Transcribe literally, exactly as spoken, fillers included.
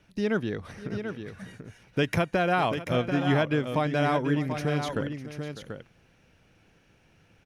The interview. The interview. They cut that out. They cut of that the, you out had to find that out reading the transcript. Reading the transcript.